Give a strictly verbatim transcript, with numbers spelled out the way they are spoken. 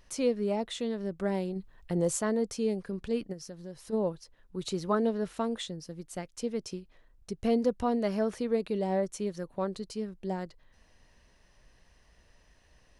of the action of the brain and the sanity and completeness of the thought, which is one of the functions of its activity, depend upon the healthy regularity of the quantity of blood